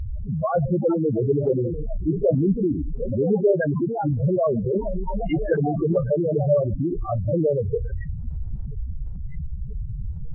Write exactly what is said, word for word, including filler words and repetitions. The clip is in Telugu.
బాధ్యతలను వదులుకొని ఇక్కడ నుంచి వెళ్ళిపోయడానికి అర్థంగా ఉంటే ఇక్కడ మీకున్న పని అనుభవానికి అర్థంగా ఉంటుంది.